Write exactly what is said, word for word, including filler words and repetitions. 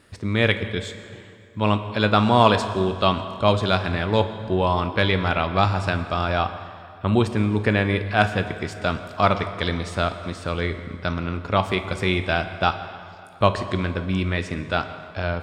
merkitys. Me ollaan, eletään maaliskuuta, kausi lähenee loppuaan, pelimäärä on vähäisempää ja mä muistin lukeneeni Athleticista artikkeli, missä, missä oli tämmöinen grafiikka siitä, että kaksikymmentä viimeisintä